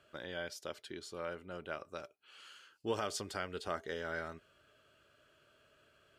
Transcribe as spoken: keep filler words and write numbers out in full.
A I stuff too, so I have no doubt that we'll have some time to talk A I on